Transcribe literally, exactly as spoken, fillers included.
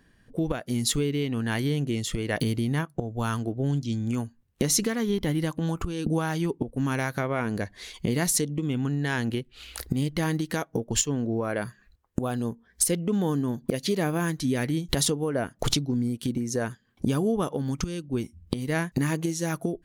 kuba enswera eno naye ng'enswera erina obwangu bungi nnyo. Yasigala yeetalira ku mutwe gwayo okumala akabanga era seddume munnange n'etandika okusunguwala. Wano seddume ono yakiraba nti yali tasobola kukigumiikiriza. Yawuuba omutwe gwe era n'agezaako